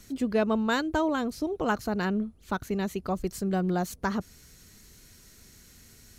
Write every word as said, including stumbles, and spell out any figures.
juga memantau langsung pelaksanaan vaksinasi covid sembilan belas tahap